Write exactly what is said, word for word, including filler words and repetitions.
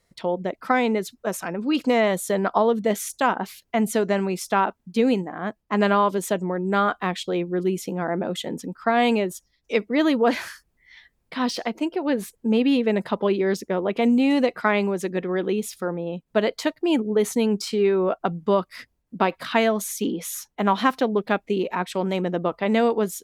told that crying is a sign of weakness and all of this stuff. And so then we stop doing that. And then all of a sudden, we're not actually releasing our emotions. And crying is, it really was, gosh, I think it was maybe even a couple of years ago. Like I knew that crying was a good release for me, but it took me listening to a book by Kyle Cease. And I'll have to look up the actual name of the book. I know it was